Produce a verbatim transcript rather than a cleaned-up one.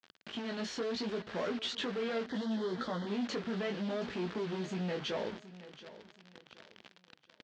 taking an assertive approach to reopening the economy to prevent more people losing their jobs.